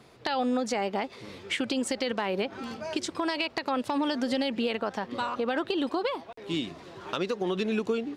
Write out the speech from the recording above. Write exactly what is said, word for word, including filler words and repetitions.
একটা অন্য জায়গায় শুটিং সেটের বাইরে কিছুক্ষণ আগে একটা কনফার্ম হলো দুজনের বিয়ের কথা, এবারও কি লুকোবে? কি আমি তো কোনোদিনই লুকোইনি।